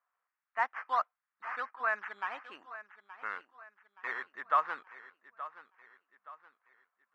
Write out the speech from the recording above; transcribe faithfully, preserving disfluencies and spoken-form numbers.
That's what silkworms are making. Hmm. It, it doesn't. It doesn't. It doesn't.